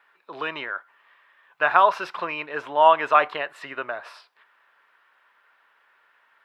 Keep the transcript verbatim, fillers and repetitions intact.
linear. The house is clean as long as I can't see the mess.